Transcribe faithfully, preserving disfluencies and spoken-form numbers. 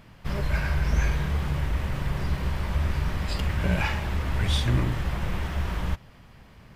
Спасибо.